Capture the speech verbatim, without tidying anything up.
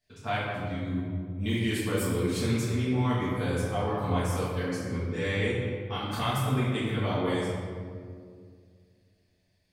the type to do New Year's resolutions anymore because I work on myself every single day. I'm constantly thinking about ways